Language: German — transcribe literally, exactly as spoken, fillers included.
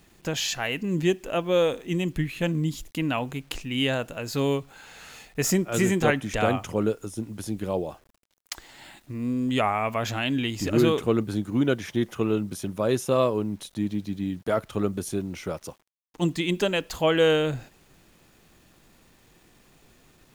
Das Scheiden wird aber in den Büchern nicht genau geklärt. Also es sind, also sie sind glaub, halt die da. Steintrolle sind ein bisschen grauer. Ja, wahrscheinlich. Die also, Höhlentrolle ein bisschen grüner, die Schneetrolle ein bisschen weißer und die, die, die, die Bergtrolle ein bisschen schwärzer. Und die Internettrolle